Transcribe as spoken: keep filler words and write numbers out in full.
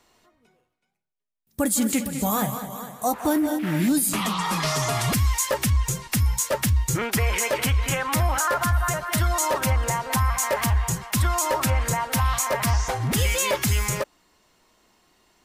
Presented by Open Music.